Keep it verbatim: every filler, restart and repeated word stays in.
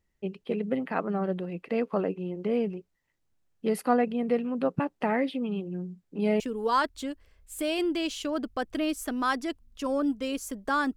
Ele, que ele brincava na hora do recreio, o coleguinha dele. E esse coleguinha dele mudou pra tarde, menino. E aí, शुरुआत च सेन दे शोध पत्रें समाजक चोन दे सिद्धांत